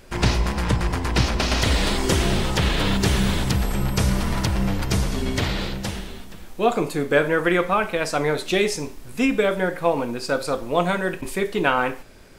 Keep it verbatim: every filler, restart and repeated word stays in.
Welcome to Bev Nerd Video Podcast. I'm your host Jason, the Bev Nerd Coleman. This is episode one hundred fifty-nine.